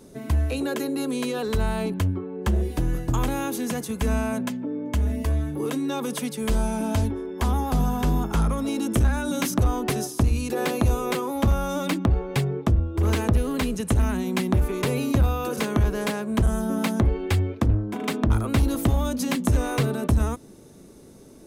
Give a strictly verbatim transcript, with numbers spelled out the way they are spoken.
Ain't nothing to me alive. All the options that you got would never treat you right. Oh, I don't need a telescope to see that you're the one, but I do need your time, and if it ain't yours, I'd rather have none. I don't need a fortune teller to tell